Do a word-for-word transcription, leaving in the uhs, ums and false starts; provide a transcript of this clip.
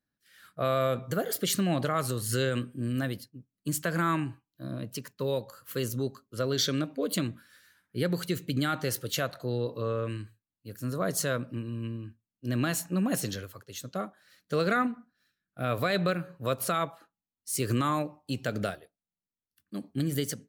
Давай розпочнемо одразу з навіть Instagram, TikTok, Facebook залишимо на потім. Я би хотів підняти спочатку, як це називається, не мес... ну, месенджери фактично, та? Telegram, Viber, WhatsApp, Signal і так далі. Ну, мені здається,